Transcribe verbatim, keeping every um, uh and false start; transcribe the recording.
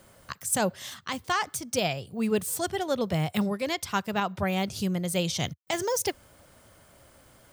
So I thought today we would flip it a little bit and we're going to talk about brand humanization. As most of